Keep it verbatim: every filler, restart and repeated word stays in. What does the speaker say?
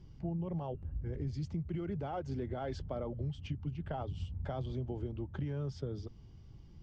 normal. É, existem prioridades legais para alguns tipos de casos. Casos envolvendo crianças,